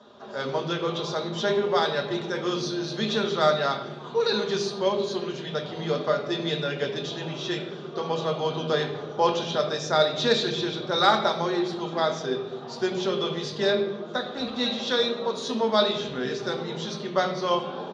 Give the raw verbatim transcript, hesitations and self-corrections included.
mądrego czasami przegrywania, pięknego zwyciężania. W ogóle ludzie z sportu są ludźmi takimi otwartymi, energetycznymi. Dzisiaj to można było tutaj poczuć na tej sali. Cieszę się, że te lata mojej współpracy z tym środowiskiem tak pięknie dzisiaj podsumowaliśmy. Jestem im wszystkim bardzo